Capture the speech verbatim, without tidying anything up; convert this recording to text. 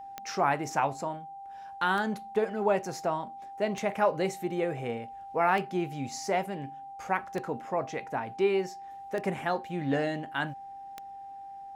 try this out on? And don't know where to start? Then check out this video here where I give you seven practical project ideas that can help you learn and